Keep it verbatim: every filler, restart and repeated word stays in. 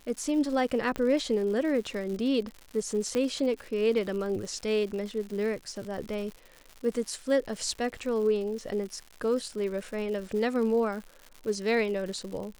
It seemed like an apparition in literature indeed. The sensation it created among the staid, measured lyrics of that day, with its flit of spectral wings and its ghostly refrain of nevermore, was very noticeable.